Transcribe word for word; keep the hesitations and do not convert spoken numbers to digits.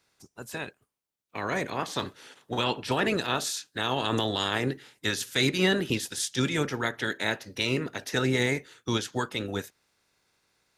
That's it. All right, awesome. Well, joining us now on the line is Fabian. He's the studio director at Game Atelier, who is working with